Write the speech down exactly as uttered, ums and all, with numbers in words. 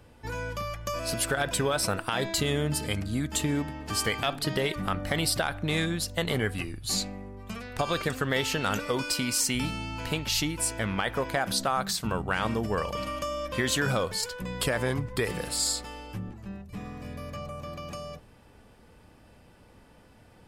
Subscribe to us on iTunes and YouTube to stay up to date on penny stock news and interviews. Public information on O T C, pink sheets, and microcap stocks from around the world. Here's your host, Kevin Davis.